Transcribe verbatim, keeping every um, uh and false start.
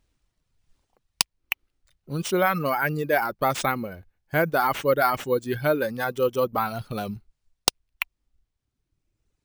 Ŋutsu la nɔ anyi ɖe akpasa me heda afɔ ɖe afɔ dzi hele nyadzɔdzɔgbalẽ xlẽm.